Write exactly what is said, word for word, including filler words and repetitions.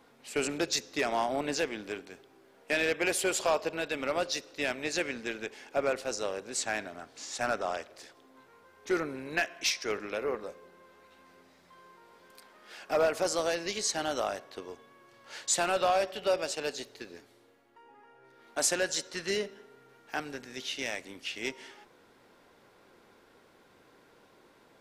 Sözümdə ciddiyəm, ha, o necə bildirdi? Yəni, belə söz xatirinə demirəm, amma ciddiyəm, necə bildirdi? Əbəlfəz ağa idi, sənəm, sənə də aiddir. Görün, nə iş görürlər orada. Əbəlfəz ağa dedi ki, sənə də aiddir bu. Sənə də aiddir da, məsələ ciddidir. Məsələ ciddidir, həm də dedi ki, yəqin ki,